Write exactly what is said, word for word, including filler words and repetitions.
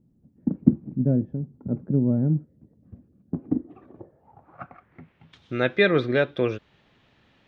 Дальше открываем. На первый взгляд тоже